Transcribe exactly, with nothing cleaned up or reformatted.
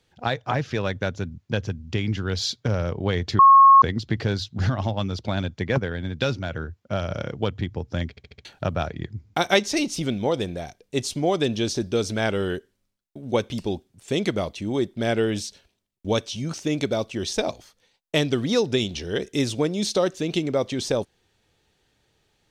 I, I feel like that's a that's a dangerous uh, way to things, because we're all on this planet together, and it does matter uh, what people think about you. I'd say it's even more than that. It's more than just it does matter what people think about you. It matters what you think about yourself. And the real danger is when you start thinking about yourself